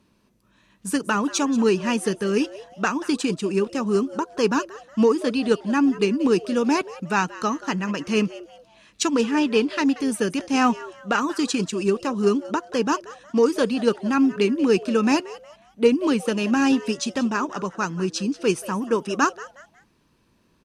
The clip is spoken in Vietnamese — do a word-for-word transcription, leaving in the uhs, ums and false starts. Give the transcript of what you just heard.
Dự báo trong mười hai giờ tới, bão di chuyển chủ yếu theo hướng Bắc Tây Bắc, mỗi giờ đi được năm đến mười ki lô mét và có khả năng mạnh thêm. Trong mười hai đến hai mươi tư giờ tiếp theo, bão di chuyển chủ yếu theo hướng Bắc Tây Bắc, mỗi giờ đi được năm đến mười ki lô mét. Đến mười giờ ngày mai, vị trí tâm bão ở vào khoảng mười chín phẩy sáu độ Vĩ Bắc,